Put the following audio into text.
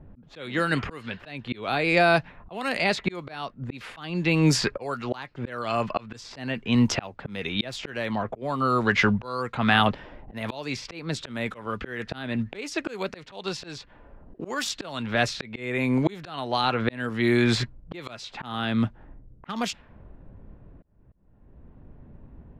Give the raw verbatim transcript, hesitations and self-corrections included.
So you're an improvement. Thank you. I uh, I want to ask you about the findings or lack thereof of the Senate Intel Committee. Yesterday, Mark Warner, Richard Burr come out, and they have all these statements to make over a period of time. And basically what they've told us is, we're still investigating. We've done a lot of interviews. Give us time. How much